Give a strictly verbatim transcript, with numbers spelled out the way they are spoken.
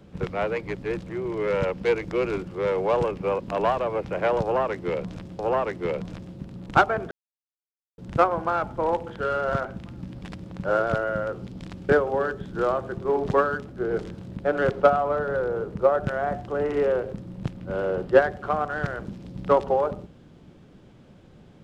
And I think it did you a bit of good as uh, well as a, a lot of us a hell of a lot of good. A lot of good. I've been to some of my folks, uh, uh, Bill Wirtz, Arthur Goldberg, uh, Henry Fowler, uh, Gardner Ackley, uh, uh, Jack Connor, and so forth.